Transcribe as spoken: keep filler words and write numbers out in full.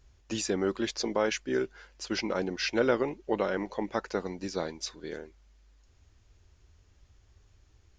Dies ermöglicht zum Beispiel, zwischen einem schnelleren oder einem kompakteren Design zu wählen.